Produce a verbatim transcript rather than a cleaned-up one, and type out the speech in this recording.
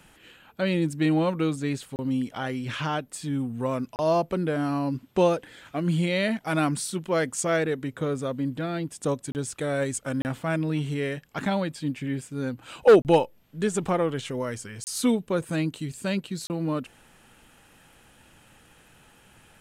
I mean, it's been one of those days for me. I had to run up and down, but I'm here and I'm super excited because I've been dying to talk to these guys and they're finally here. I can't wait to introduce them. Oh, but this is a part of the show I say super thank you. Thank you so much.